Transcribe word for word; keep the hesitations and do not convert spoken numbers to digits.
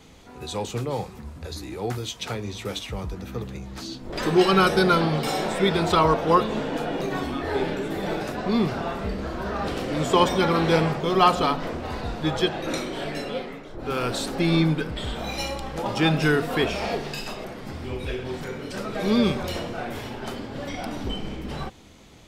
It is also known as the oldest Chinese restaurant in the Philippines. Subukan natin ang sweet and sour pork. Mmm. Yung sauce niya ganun din. Pero lasa, legit. The steamed ginger fish. Mmm.